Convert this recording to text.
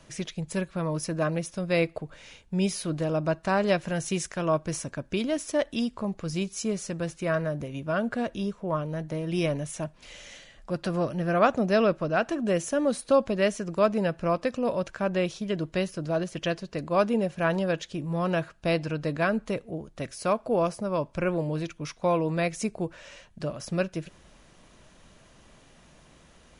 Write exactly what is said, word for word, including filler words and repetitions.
meksičkim crkvama u sedamnaestom veku, misu de la Batalja Francisca Lopesa Capillasa i kompozicije Sebastiana de Vivanka i Juana de Lienasa. Gotovo neverovatno deluje podatak da je samo sto pedeset godina proteklo od kada je hiljadu petsto dvadeset četvrte. godine franjevački monah Pedro de Gante u Teksoku osnovao prvu muzičku školu u Meksiku do smrti